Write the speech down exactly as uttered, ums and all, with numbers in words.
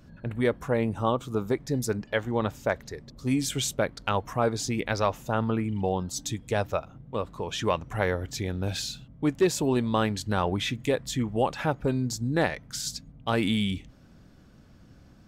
and we are praying hard for the victims and everyone affected. Please respect our privacy as our family mourns together. Well, of course, you are the priority in this. With this all in mind now, we should get to what happened next, that is